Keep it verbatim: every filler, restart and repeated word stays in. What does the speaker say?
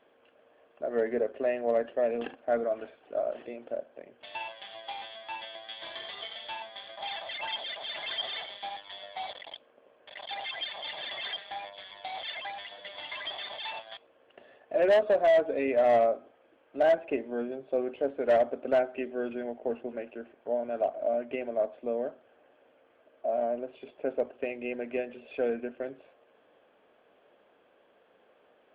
Not very good at playing while I try to have it on this uh, gamepad thing. And it also has a uh, landscape version, so we tested it out, but the landscape version, of course, will make your phone a lot, uh, game a lot slower. Uh, let's just test out the same game again, just to show you the difference.